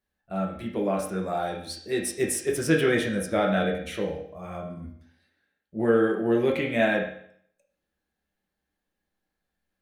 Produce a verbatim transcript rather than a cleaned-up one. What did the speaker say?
Um, people lost their lives. It's it's it's a situation that's gotten out of control. Um, we're we're looking at